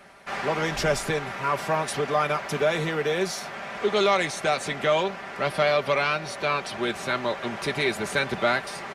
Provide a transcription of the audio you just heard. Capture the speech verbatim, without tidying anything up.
A lot of interest in how France would line up today. Here it is. Hugo Lloris starts in goal. Raphael Varane starts with Samuel Umtiti as the centre-backs.